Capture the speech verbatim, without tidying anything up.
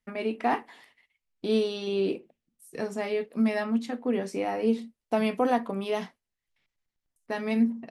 América y, o sea, yo- me da mucha curiosidad ir, también por la comida. También